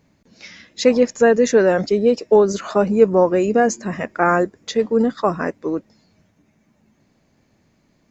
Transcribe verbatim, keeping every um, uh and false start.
شگفت‌زده شدم که یک عذرخواهی واقعی و از ته قلب چگونه خواهد بود.